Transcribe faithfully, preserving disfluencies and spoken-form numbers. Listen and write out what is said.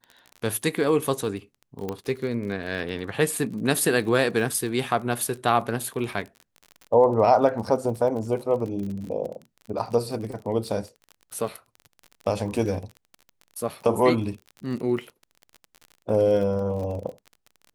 بافتكر أول الفترة دي، وبفتكر إن آه، يعني بحس بنفس الأجواء، بنفس الريحة، بنفس التعب، بنفس كل حاجة. هو بيبقى عقلك مخزن، فاهم، الذكرى بال... بالاحداث اللي كانت موجوده ساعتها. صح. فعشان كده يعني. صح. طب وفي. قول لي. مم، قول. آه...